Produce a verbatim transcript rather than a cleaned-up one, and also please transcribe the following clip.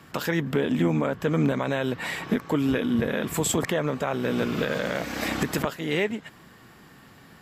تقريب اليوم تممنا معناها كل الفصول كامله نتاع الاتفاقيه هذه.